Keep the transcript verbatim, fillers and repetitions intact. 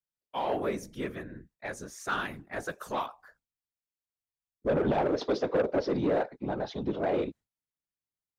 always given as a sign, as a clock. Pero la respuesta corta sería la nación de Israel.